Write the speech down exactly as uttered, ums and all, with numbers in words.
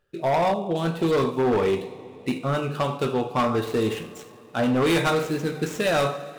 We all want to avoid the uncomfortable conversations. I know your house isn't for sale,